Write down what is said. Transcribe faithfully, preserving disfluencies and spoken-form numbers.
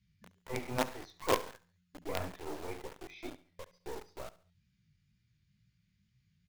Taking up his crook, he began to awake up the sheep that still slept.